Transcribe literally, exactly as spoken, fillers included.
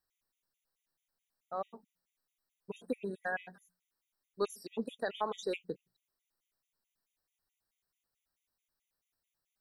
اه ممكن. بصي ممكن تنوع مشاكل.